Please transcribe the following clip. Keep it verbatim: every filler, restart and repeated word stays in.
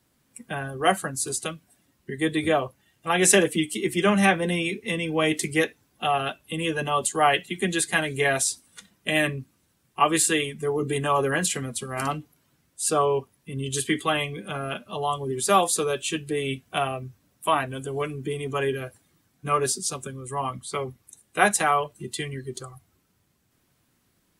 uh, reference system, you're good to go. And like I said, if you if you don't have any any way to get uh, any of the notes right, you can just kind of guess. And obviously, there would be no other instruments around, so and you'd just be playing uh, along with yourself. So that should be um, fine. There wouldn't be anybody to notice that something was wrong. So that's how you tune your guitar.